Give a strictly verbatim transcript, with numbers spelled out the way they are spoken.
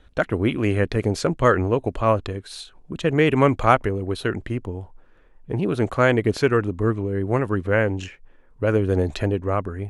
Doctor Wheatley had taken some part in local politics, which had made him unpopular with certain people, and he was inclined to consider the burglary one of revenge rather than intended robbery.